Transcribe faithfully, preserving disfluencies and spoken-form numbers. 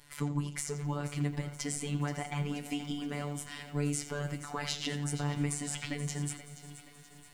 For weeks of work in a bid to see whether any of the emails raise further questions about Missus Clinton's